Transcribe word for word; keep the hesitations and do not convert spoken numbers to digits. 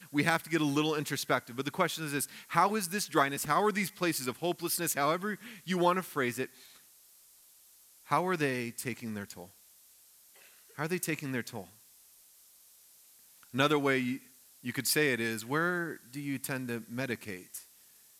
we have to get a little introspective. But the question is this: how is this dryness, how are these places of hopelessness, however you want to phrase it, how are they taking their toll? How are they taking their toll? Another way you, you could say it is, where do you tend to medicate